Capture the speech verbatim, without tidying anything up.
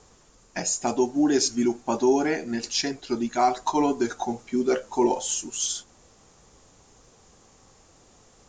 È stato pure sviluppatore nel centro di calcolo del computer Colossus.